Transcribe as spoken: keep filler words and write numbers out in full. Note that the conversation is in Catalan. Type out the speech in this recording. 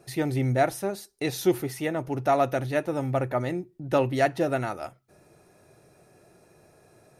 condicions inverses és suficient aportar la targeta d'embarcament del viatge d'anada.